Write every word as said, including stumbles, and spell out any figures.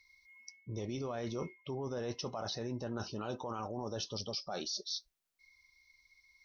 Debido a ello, tuvo derecho para ser internacional con alguno de estos dos países.